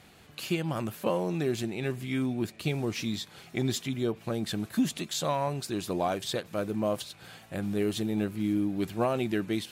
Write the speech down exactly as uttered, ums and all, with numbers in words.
Kim on the phone. There's an interview with Kim where she's in the studio playing some acoustic songs. There's the live set by the Muffs. And there's an interview with Ronnie, their bass